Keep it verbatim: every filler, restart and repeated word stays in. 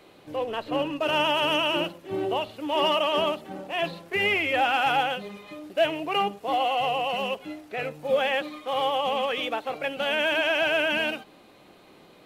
Unas sombras, dos moros espías de un grupo que el puesto iba a sorprender.